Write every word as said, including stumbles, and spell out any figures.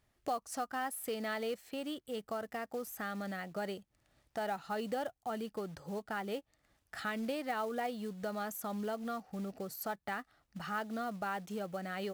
पक्षका सेनाले फेरि एकअर्काको सामना गरे तर हैदर अलीको धोखाले खान्डे रावलाई युद्धमा संलग्न हुनुको सट्टा भाग्न बाध्य बनायो।